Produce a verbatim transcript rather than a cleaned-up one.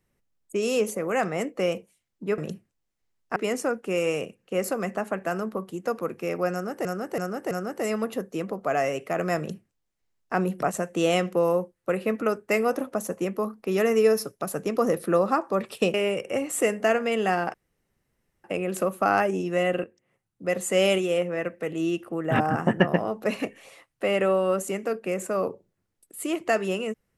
Sí, seguramente. Yo mí. Pienso que, que eso me está faltando un poquito porque, bueno, no he tenido, no he tenido, no he tenido, no he tenido mucho tiempo para dedicarme a mí, a mis pasatiempos. Por ejemplo, tengo otros pasatiempos que yo les digo esos pasatiempos de floja porque eh, es sentarme en la, en el sofá y ver, ver series, ver películas, ¿no? Pe- Pero siento que eso sí está bien